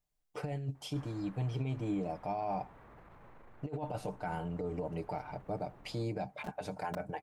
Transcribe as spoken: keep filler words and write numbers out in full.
เพื่อนที่ดีเพื่อนที่ไม่ดีแล้วก็เรียกว่าประสบการณ์โดยรวมดีกว่าครับว่าแบบพี่แบบผ่านประสบการณ์แบบไหน